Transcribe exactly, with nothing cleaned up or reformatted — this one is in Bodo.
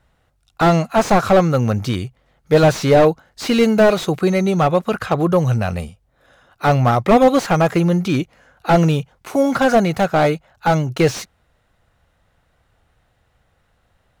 आं आसा खालामदोंमोन दि बेलासियाव सिलिन्डार सौफैनायनि माबाफोर खाबु दं होन्नानै। आं माब्लाबाबो सानाखैमोन दि आंनि फुं खाजानि थाखाय आं गेस